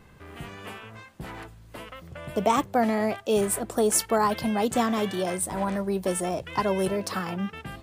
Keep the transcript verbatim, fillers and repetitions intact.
The back burner is a place where I can write down ideas I want to revisit at a later time,